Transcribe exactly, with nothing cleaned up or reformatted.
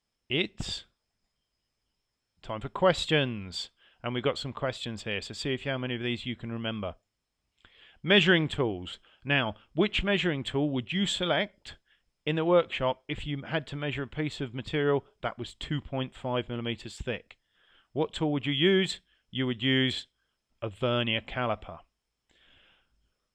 It's time for questions. And we've got some questions here. So see if how many of these you can remember. Measuring tools. Now, which measuring tool would you select in the workshop if you had to measure a piece of material that was two point five millimeters thick? What tool would you use? You would use a vernier caliper.